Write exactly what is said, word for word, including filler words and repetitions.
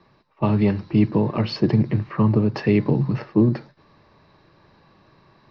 Five young people are sitting in front of a table with food.